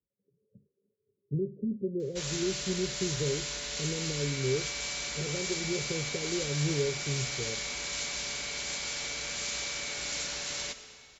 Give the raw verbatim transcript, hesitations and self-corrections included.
L'équipe ne a joué qu'une saison en Allemagne avant de venir s'installer à New York.